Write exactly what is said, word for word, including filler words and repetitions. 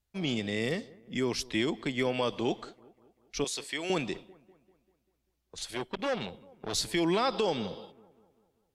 mine, eu știu că eu mă duc și o să fiu unde? O să fiu cu Domnul. O să fiu la Domnul.